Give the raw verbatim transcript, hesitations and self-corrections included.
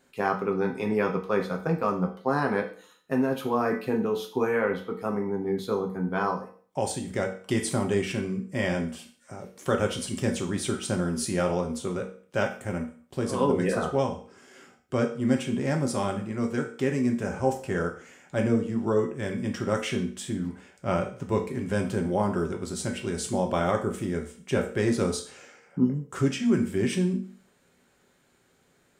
capita than any other place, I think, on the planet. And that's why Kendall Square is becoming the new Silicon Valley. Also, you've got Gates Foundation and uh, Fred Hutchinson Cancer Research Center in Seattle. And so that, that kind of plays into oh, the mix yeah. as well. But you mentioned Amazon, and, you know, they're getting into healthcare. I know you wrote an introduction to uh, the book Invent and Wander that was essentially a small biography of Jeff Bezos. Mm-hmm. Could you envision